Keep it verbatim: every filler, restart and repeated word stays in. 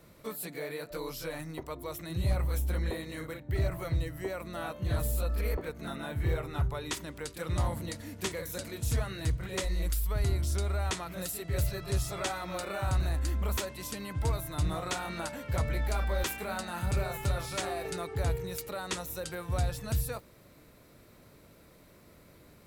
Тут сигареты уже не подвластны нервы стремлению быть первым. Неверно отнесся трепетно, наверно. Поличный предтерновник, ты как заключенный пленник в своих же рамок. На себе следы, шрамы, раны. Бросать еще не поздно, но рано. Капли капают с крана, раздражает. Но как ни странно, забиваешь на все.